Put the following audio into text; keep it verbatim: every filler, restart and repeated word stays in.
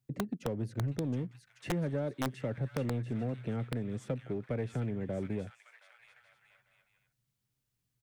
थी कि चौबीस घंटों में छह हजार एक सौ अठहत्तर लोगों की मौत के आंकड़े ने सबको परेशानी में डाल दिया।